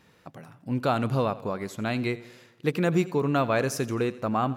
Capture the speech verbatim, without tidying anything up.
पड़ा। उनका अनुभव आपको आगे सुनाएंगे, लेकिन अभी कोरोना वायरस से जुड़े तमाम